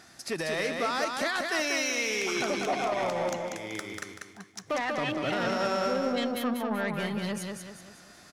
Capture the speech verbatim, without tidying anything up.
Today, Today by, by Kathy! Kathy, Kathy. Kathy. From Oregon.